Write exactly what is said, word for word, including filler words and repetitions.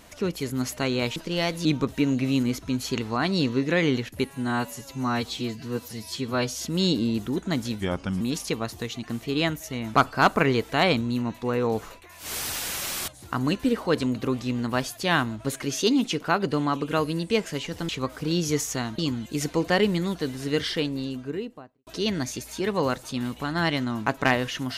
из настоящих три один, ибо пингвины из Пенсильвании выиграли лишь пятнадцать матчей из двадцати восьми и идут на девятом месте Восточной конференции, пока пролетая мимо плей-офф. А мы переходим к другим новостям. В воскресенье Чикаго дома обыграл Виннипег со счетом кризиса. И за полторы минуты до завершения игры Патрик Кейн ассистировал Артемию Панарину, отправившему